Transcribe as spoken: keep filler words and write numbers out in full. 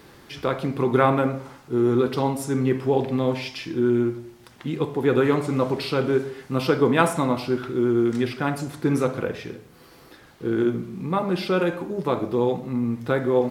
takim programem leczącym niepłodność i odpowiadającym na potrzeby naszego miasta, naszych mieszkańców w tym zakresie. Mamy szereg uwag do tego